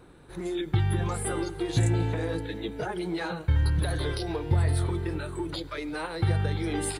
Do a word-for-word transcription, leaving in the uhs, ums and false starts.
Не любитель массовых движений, это не про меня. Даже умываясь, худи на худи война. Я даю им